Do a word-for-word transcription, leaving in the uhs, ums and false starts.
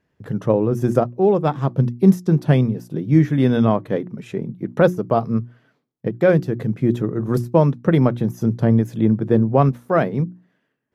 controllers is that all of that happened instantaneously, usually in an arcade machine. You'd press the button, it'd go into a computer, it would respond pretty much instantaneously, and within one frame,